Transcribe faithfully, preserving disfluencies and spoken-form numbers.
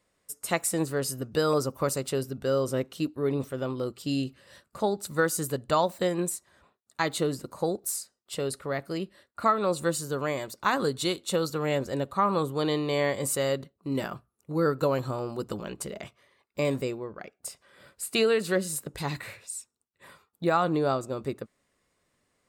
Texans versus the Bills. Of course, I chose the Bills. I keep rooting for them low key. Colts versus the Dolphins. I chose the Colts. Chose correctly. Cardinals versus the Rams. I legit chose the Rams, and the Cardinals went in there and said, no, we're going home with the win today. And they were right. Steelers versus the Packers. Y'all knew I was going to pick the